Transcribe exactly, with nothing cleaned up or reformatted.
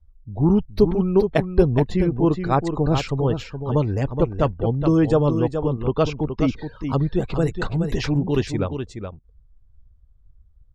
গুরুত্বপূর্ণ একটা নথির উপর কাজ করার সময় আমার ল্যাপটপটা বন্ধ হয়ে যাওয়ার লক্ষণ প্রকাশ করতেই আমি তো একেবারে কাঁদতে শুরু করেছিলাম।